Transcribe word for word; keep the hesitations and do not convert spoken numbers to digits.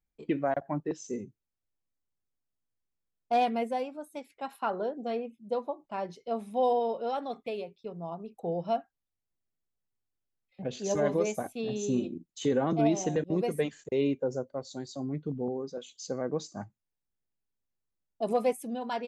que vai acontecer. É, mas aí você fica falando, aí deu vontade. Eu vou, eu anotei aqui o nome, Corra, Acho que e eu você vai vou ver gostar. se, Assim, tirando isso, ele é, é vou ver muito se, bem feito, as atuações são muito boas, acho que você vai gostar. eu vou ver se o meu marido